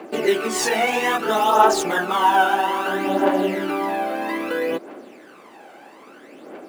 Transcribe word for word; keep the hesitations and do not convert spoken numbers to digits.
They can say I've lost my mind.